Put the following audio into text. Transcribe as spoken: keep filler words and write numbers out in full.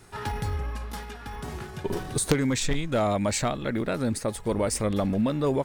ستړي مشي د مشال لډیورا د مستاسو کوربای سره لمومند